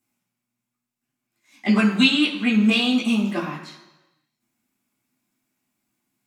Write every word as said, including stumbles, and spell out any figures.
And when we remain in God,